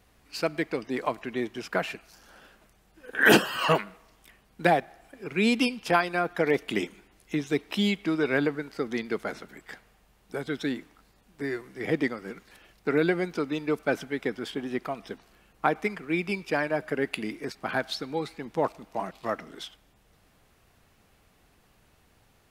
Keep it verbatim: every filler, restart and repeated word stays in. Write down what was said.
subject of, the, of today's discussion, that reading China correctly is the key to the relevance of the Indo-Pacific. That is the, the, the heading of it, the relevance of the Indo-Pacific as a strategic concept. I think reading China correctly is perhaps the most important part, part of this.